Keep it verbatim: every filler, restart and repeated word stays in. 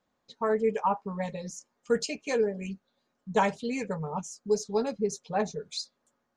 charted operettas, particularly Die Fledermaus, was one of his pleasures.